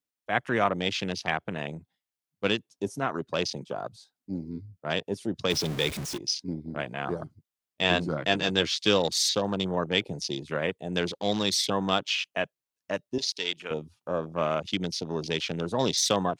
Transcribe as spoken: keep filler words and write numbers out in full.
factory automation is happening, but it it's not replacing jobs, mm-hmm. right? It's replacing vacancies mm-hmm. right now. Yeah. And, exactly. and and there's still so many more vacancies, right? And there's only so much at at this stage of of uh, human civilization. There's only so much